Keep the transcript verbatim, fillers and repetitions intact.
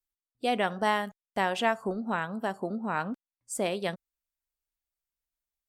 Giai đoạn ba, tạo ra khủng hoảng và khủng hoảng sẽ dẫn